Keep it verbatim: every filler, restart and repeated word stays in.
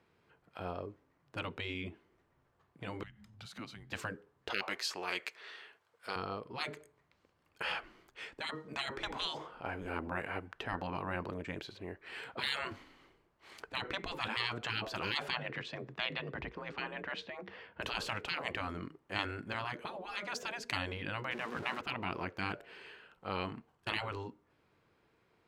Uh, that'll be, you know, discussing different topics like, uh, like, there are, there are people, I'm, I'm right, I'm terrible about rambling when James isn't here. Um, there are people that have jobs that I find interesting that they didn't particularly find interesting until I started talking to them, and they're like, oh, well, I guess that is kind of neat, and nobody never, never thought about it like that. Um, and I would,